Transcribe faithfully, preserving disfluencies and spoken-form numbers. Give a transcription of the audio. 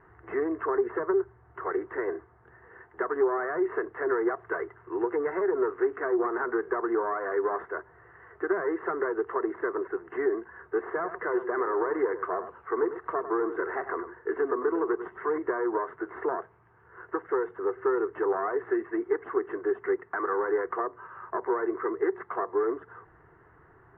June twenty-seventh, twenty ten. W I A Centenary Update, looking ahead in the V K one hundred W I A roster. Today, Sunday the twenty-seventh of June, the South Coast Amateur Radio Club, from its club rooms at Hackham, is in the middle of its three-day rostered slot. The first to the third of July sees the Ipswich and District Amateur Radio Club operating from its club rooms